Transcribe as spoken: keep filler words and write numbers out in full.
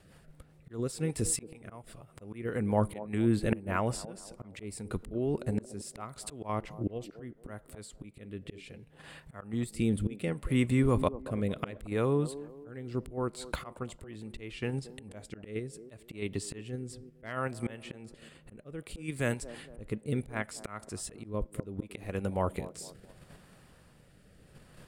You're listening to Seeking Alpha, the leader in market news and analysis. I'm Jason Kapoor, and this is Stocks to Watch Wall Street Breakfast Weekend Edition, our news team's weekend preview of upcoming I P Os, earnings reports, conference presentations, investor days, F D A decisions, Barron's mentions, and other key events that could impact stocks to set you up for the week ahead in the markets.